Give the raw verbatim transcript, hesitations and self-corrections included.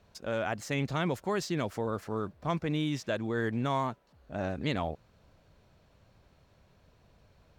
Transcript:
uh, at the same time, of course, you know, for, for companies that were not, uh, you know,